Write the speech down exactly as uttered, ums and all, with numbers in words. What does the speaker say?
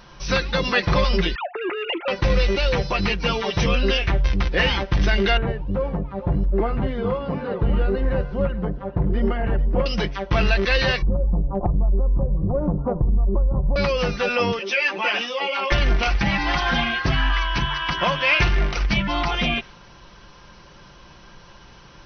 Sé que me esconde. Tureteo pa' que te abochorne. Ey, sangaletón. ¿Cuándo y dónde? Tú ya ni resuelve. Dime, responde. Pa' la calle. Fuego desde los ochenta. Marido a la venta. Ok.